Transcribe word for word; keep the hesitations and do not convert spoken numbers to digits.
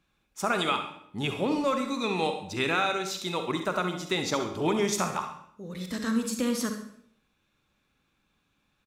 さらには日本の陸軍もジェラール式の折りたたみ自転車を導入したんだ。折りたたみ自転車